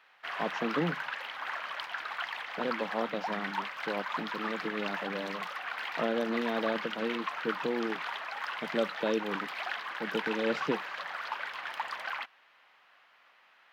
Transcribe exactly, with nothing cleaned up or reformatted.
Option दूँ? अरे बहुत आसान है, तो ऑप्शन सुनेंगे तो ये याद आ जाएगा, और अगर नहीं याद आया तो भाई फिर तो मतलब क्या ही बोलूँ, फिर तो तुम्हें